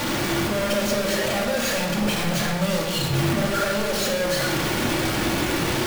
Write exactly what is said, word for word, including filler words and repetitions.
Notices everything depends on me. The creator says,